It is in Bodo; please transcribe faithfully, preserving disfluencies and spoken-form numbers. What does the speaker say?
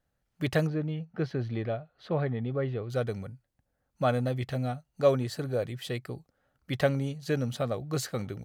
बिथांजोनि गोसोज्लिरा सहायनायनि बायजोआव जादोंमोन, मानोना बिथाङा गावनि सोरगोआरि फिसायखौ बिथांनि जोनोम सानाव गोसोखांदोंमोन।